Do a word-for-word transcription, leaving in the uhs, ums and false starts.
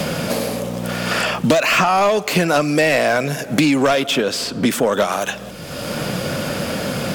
But how can a man be righteous before God?